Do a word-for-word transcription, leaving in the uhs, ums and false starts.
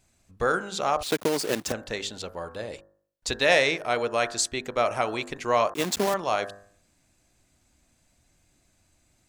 Burdens, obstacles, and temptations of our day. Today, I would like to speak about how we can draw into our lives